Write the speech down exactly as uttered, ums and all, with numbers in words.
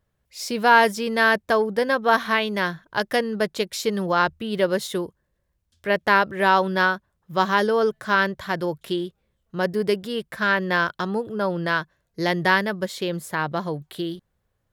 ꯁꯤꯕꯥꯖꯤꯅ ꯇꯧꯗꯅꯕ ꯍꯥꯏꯅ ꯑꯀꯟꯕ ꯆꯦꯛꯁꯤꯟꯋꯥ ꯄꯤꯔꯕꯁꯨ ꯄ꯭ꯔꯇꯥꯞꯔꯥꯎꯅ ꯕꯍꯂꯣꯜ ꯈꯥꯟ ꯊꯥꯗꯣꯛꯈꯤ, ꯃꯗꯨꯗꯒꯤ ꯈꯥꯟꯅ ꯑꯃꯨꯛ ꯅꯧꯅ ꯂꯥꯟꯗꯥꯅꯕ ꯁꯦꯝ ꯁꯥꯕ ꯍꯧꯈꯤ꯫